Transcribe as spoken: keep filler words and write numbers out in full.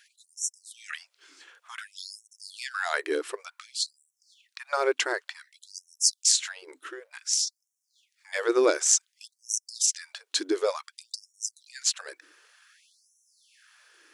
Yuri, who derived the humor idea from the person, did not attract him because of its extreme crudeness. Nevertheless, he was destined to develop into a musical instrument.